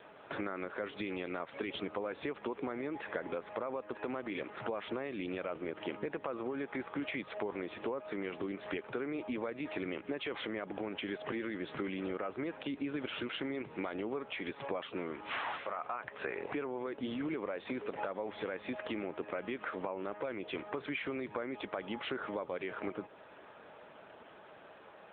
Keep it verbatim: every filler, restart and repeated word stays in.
на нахождение на встречной полосе в тот момент, когда справа от автомобиля сплошная линия разметки. Это позволит исключить спорные ситуации между инспекторами и водителями, начавшими обгон через прерывистую линию разметки и завершившими маневр через сплошную. Про акции. первого июля в России стартовал всероссийский мотопробег «Волна памяти», посвященный памяти погибших в авариях мотоциклов.